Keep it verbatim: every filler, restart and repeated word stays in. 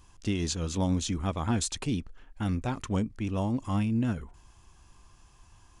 Dears, as long as you have a house to keep, and that won't be long, I know.